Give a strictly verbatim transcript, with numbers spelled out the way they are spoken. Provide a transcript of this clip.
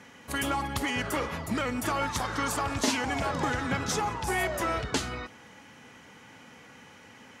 Feel like people, mental shackles and chain in a brain, them shock people.